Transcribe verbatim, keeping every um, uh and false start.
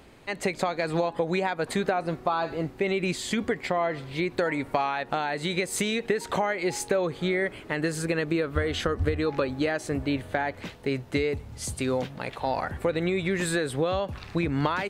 and TikTok as well. But we have a two thousand five Infiniti Supercharged G thirty-five. Uh, as you can see, this car is still here, and this is gonna be a very short video, but yes, indeed fact, they did steal my car. For the new users as well, we might